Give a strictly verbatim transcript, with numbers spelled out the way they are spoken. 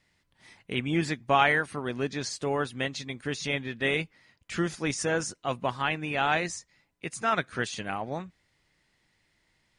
A music buyer for religious stores mentioned in Christianity Today truthfully says of Behind the Eyes, it's not a Christian album.